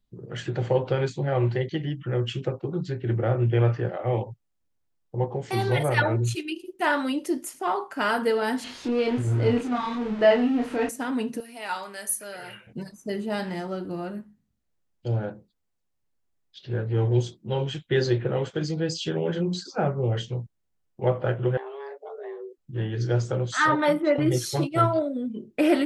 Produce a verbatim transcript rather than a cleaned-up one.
Acho que tá faltando isso no Real, não tem equilíbrio, né? O time tá todo desequilibrado, não tem lateral, é uma É, confusão mas é um danada. time que tá muito desfalcado. Eu acho que eles, eles Hum. não devem reforçar muito o Real nessa, nessa janela agora. É, acho que havia alguns nomes de peso aí, que não, acho que eles investiram onde não precisavam, eu acho, né? O ataque do Real não era valendo. E aí eles gastaram Ah, só mas praticamente eles com o ataque. tinham, eles